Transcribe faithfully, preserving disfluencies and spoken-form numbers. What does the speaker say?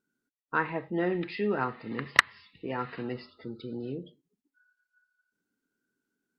I have known true alchemists, the alchemist continued.